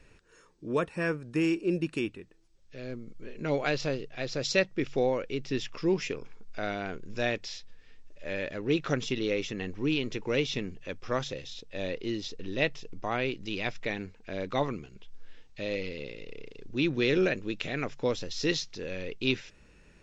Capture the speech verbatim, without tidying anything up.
What have they indicated? Um, no, as I as I said before, it is crucial uh, that uh, a reconciliation and reintegration uh, process uh, is led by the Afghan uh, government. Uh, we will and we can, of course, assist uh, if